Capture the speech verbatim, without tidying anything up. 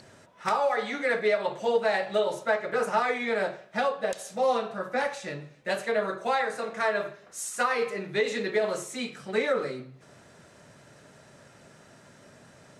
How are you going to be able to pull that little speck of dust? How are you going to help that small imperfection that's going to require some kind of sight and vision to be able to see clearly?